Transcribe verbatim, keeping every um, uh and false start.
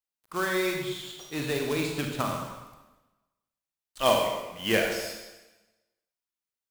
Grades is a waste of time. Oh, yes.